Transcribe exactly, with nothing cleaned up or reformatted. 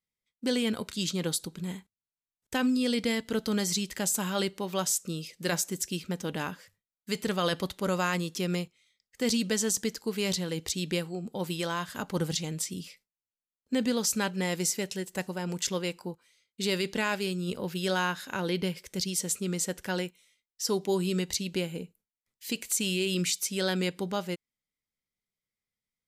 byly jen obtížně dostupné. Tamní lidé proto nezřídka sahali po vlastních drastických metodách, vytrvale podporováni těmi, kteří beze zbytku věřili příběhům o vílách a podvržencích. Nebylo snadné vysvětlit takovému člověku, že vyprávění o vílách a lidech, kteří se s nimi setkali, jsou pouhými příběhy, fikcí, jejímž cílem je pobavit.